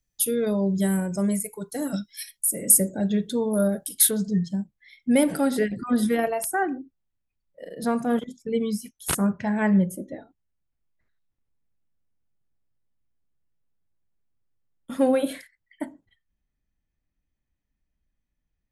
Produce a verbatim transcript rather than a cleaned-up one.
ou bien dans mes écouteurs, c'est, c'est pas du tout euh, quelque chose de bien. Même quand je, quand je vais à la salle, euh, j'entends juste les musiques qui sont calmes, et cetera. Oui,